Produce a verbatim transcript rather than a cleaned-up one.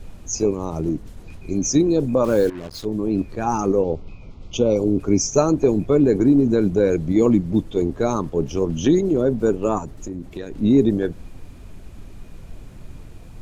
Insigne e Barella sono in calo, c'è un Cristante e un Pellegrini del derby, io li butto in campo, Jorginho e Verratti, che ieri mi è